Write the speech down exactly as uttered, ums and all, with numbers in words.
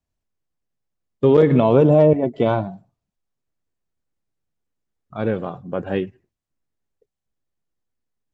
तो वो एक नॉवेल है या क्या है? अरे वाह, बधाई।